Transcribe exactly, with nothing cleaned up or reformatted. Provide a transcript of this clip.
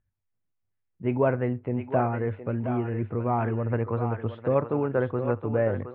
Riguarda il tentare, fallire, riprovare, guardare cosa è andato storto, guardare cosa è andato bene.